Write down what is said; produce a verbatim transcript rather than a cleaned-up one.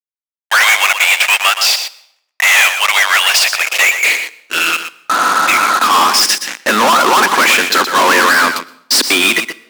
Where do you want to be in twelve months? And what do we realistically think? Uh, cost. And a lot, a lot of questions are probably around speed.